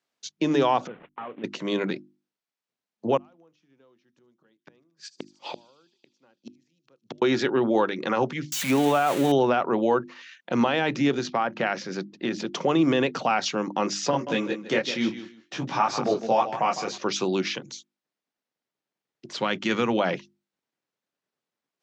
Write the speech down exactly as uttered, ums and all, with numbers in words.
in the office, out in the community. What I want you to know is you're doing great things. It's hard, it's not easy, but boy, is it rewarding. And I hope you feel that little of that reward. And my idea of this podcast is a, is a twenty minute classroom on something that gets you to possible thought process for solutions. That's why I give it away.